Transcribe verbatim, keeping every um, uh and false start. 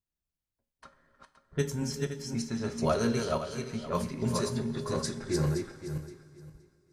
Drittens ist es erforderlich, auch wirklich auf die Umsetzung zu konzentrieren.